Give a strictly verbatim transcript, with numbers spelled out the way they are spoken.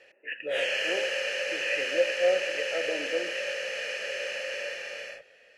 Exploration, toucher naufrage et abandon.